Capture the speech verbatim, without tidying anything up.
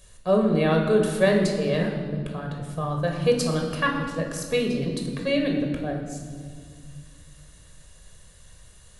"Only our good friend here," replied her father, "hit on a capital expedient for clearing the place."